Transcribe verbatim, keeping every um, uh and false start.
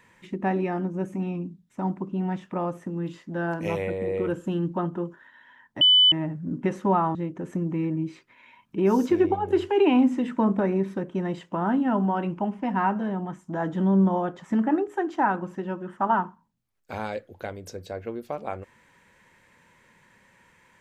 Os italianos, assim, são um pouquinho mais próximos da nossa cultura, É, assim, enquanto pessoal, o jeito assim deles. Eu tive boas sim. experiências quanto a isso aqui na Espanha. Eu moro em Ponferrada, é uma cidade no norte, assim, no caminho de Santiago, você já ouviu falar? Ah, o Caminho de Santiago já ouvi falar.